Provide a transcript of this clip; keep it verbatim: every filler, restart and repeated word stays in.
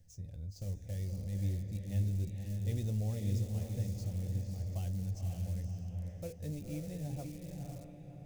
And it's okay. Maybe at the end of the, maybe the morning isn't my thing, so maybe it's my five minutes in the morning. But in the evening, I have